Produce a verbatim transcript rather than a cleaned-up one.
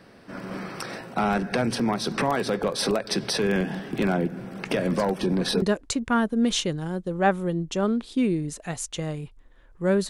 And then, to my surprise, I got selected to, you know, get involved in this. Conducted by the missioner, the Reverend John Hughes, S J. Rose